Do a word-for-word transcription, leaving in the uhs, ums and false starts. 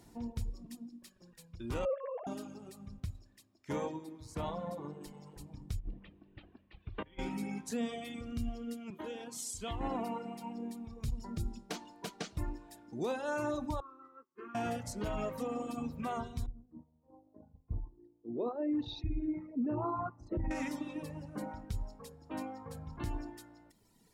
Love goes on, reading this song. Where was that love of mine? Why is she not here?